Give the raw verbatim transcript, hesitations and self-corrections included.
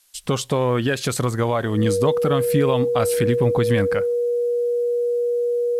То, что я сейчас разговариваю не с доктором Филом, а с Филиппом Кузьменко.